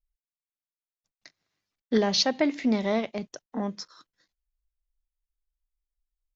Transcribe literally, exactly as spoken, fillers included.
La chapelle funéraire est entre